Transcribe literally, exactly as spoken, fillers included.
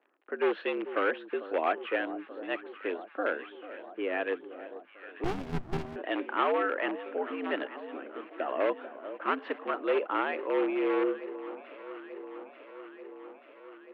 producing first his watch and next his purse, he added, "An hour and forty minutes, my good fellow. Consequently, I owe you..."